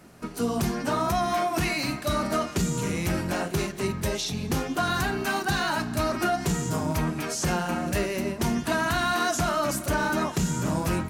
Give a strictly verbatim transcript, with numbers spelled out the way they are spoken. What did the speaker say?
Non ricordo che una dieta e i pesci non vanno d'accordo. Non saremo un caso strano, noi